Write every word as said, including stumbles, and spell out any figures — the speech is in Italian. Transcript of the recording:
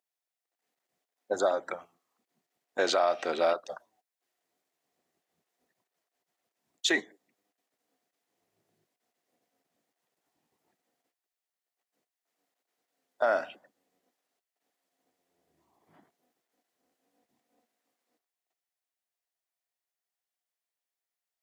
Esatto, esatto, esatto. Sì, eh,